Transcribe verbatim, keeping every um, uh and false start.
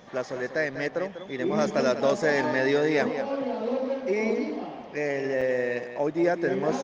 plazoleta de metro, iremos hasta las doce del mediodía. Y el, eh, hoy día tenemos